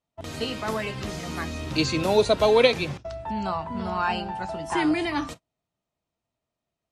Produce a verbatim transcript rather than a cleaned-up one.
Sí, Power X es lo máximo. ¿Y si no usa Power X? No, no hay resultados. Sí, miren.